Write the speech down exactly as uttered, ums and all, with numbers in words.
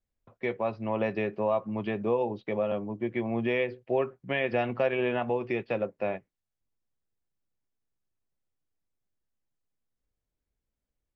आपके पास नॉलेज है तो आप मुझे दो उसके बारे में, क्योंकि मुझे स्पोर्ट में जानकारी लेना बहुत ही अच्छा लगता है।